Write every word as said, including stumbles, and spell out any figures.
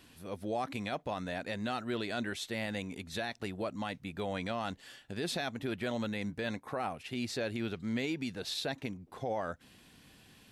of walking up on that and not really understanding exactly what might be going on. This happened to a gentleman named Ben Crouch. He said he was maybe the second car